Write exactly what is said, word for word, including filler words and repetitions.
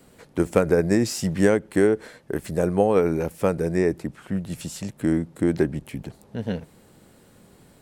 de fin d'année, si bien que euh, finalement la fin d'année a été plus difficile que, que d'habitude. Mmh.